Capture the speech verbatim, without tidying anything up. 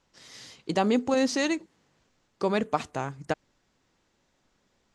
Y también puede ser comer pasta.